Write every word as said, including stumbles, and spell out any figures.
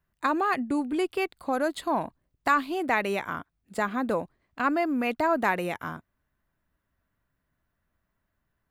ᱟᱢᱟᱜ ᱰᱩᱯᱞᱤᱠᱮᱴ ᱠᱷᱚᱨᱚᱪ ᱦᱚᱸ ᱛᱟᱦᱮᱸ ᱫᱟᱲᱮᱭᱟᱜᱼᱟ ᱡᱟᱦᱟᱸ ᱫᱚ ᱟᱢᱮᱢ ᱢᱮᱴᱟᱣ ᱫᱟᱲᱮᱭᱟᱜᱼᱟ ᱾